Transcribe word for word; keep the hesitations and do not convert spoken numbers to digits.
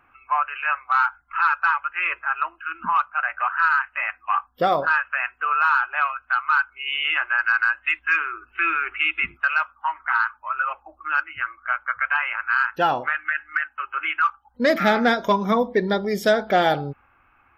บ่ได้เรื่องว่าถ้าต่างประเทศอ่ะลงทุนฮอดเท่าไหร่ก็ ห้าแสน บ่เจ้า ห้าแสน ดอลลาร์แล้วสามารถมีอันนั้นน่ะสิซื้อซื้อที่ดินสำหรับห้องการบ่แล้วก็ปลูกเรือนอีหยังก็ก็ได้หั่นนะแม่นๆๆตัวนี้เนาะในฐานะของเฮาเป็นนักวิชาการ